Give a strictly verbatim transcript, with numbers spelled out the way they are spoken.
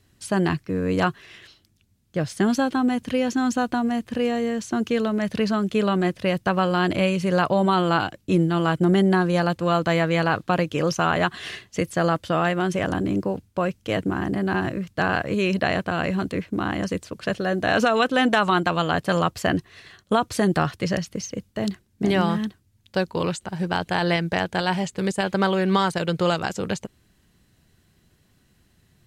se näkyy ja jos se on sata metriä, se on sata metriä ja jos se on kilometri, se on kilometri. Että tavallaan ei sillä omalla innolla, että no mennään vielä tuolta ja vielä pari kilsaa ja sitten se lapsi on aivan siellä niin kuin poikki, että mä en enää yhtään hiihdä ja tää on ihan tyhmää ja sitten sukset lentää ja sauvat lentää vaan tavallaan, että sen lapsen, lapsen tahtisesti sitten mennään. Joo, toi kuulostaa hyvältä ja lempeältä lähestymiseltä. Mä luin Maaseudun Tulevaisuudesta